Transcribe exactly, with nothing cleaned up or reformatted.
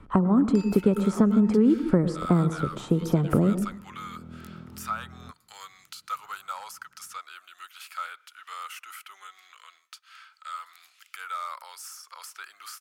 I wanted to get you something to eat first, answered she gently.